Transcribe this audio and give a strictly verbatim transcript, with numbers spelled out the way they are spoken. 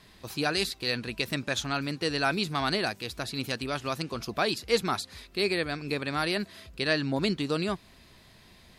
sociales que le enriquecen personalmente de la misma manera que estas iniciativas lo hacen con su país. Es más, cree Gebremarian que era el momento idóneo